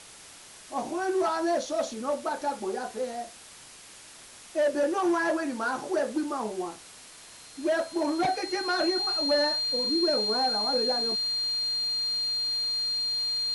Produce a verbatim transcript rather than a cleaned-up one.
ohwenu ane so si no gbata gbo ya fe ebe no wa we ni ma hu egbi ma wa we po we kete ma ri we ori we wa ra wa le ya